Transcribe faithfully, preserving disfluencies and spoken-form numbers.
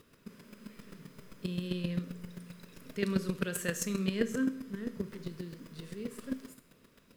E temos um processo em mesa, né, com pedido de vista.